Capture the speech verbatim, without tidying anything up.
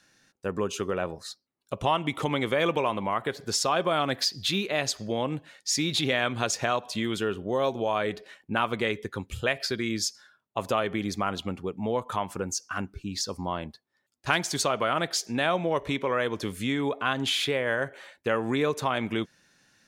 their blood sugar levels. Upon becoming available on the market, the Cybionics G S one C G M has helped users worldwide navigate the complexities of diabetes management with more confidence and peace of mind. Thanks to Cybionics, now more people are able to view and share their real-time glucose